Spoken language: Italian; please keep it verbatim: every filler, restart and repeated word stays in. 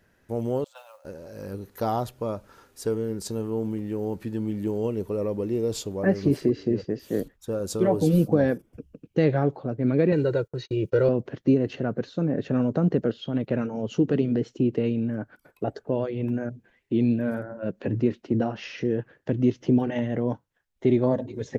famosa, eh, Caspa, se, ave- se ne aveva un milione, più di un milione, quella roba lì adesso vale Eh una sì, sì, sì, follia. sì, sì. Cioè, c'è Però roba sfuma. comunque te calcola che magari è andata così, però per dire c'era persone, c'erano tante persone che erano super investite in Latcoin, in, eh, per dirti Dash, per dirti Monero. Ti ricordi queste